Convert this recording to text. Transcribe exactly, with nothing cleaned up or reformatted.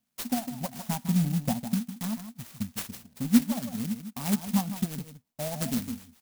about what happened when we got the app system together. So you got in, I counted all the days.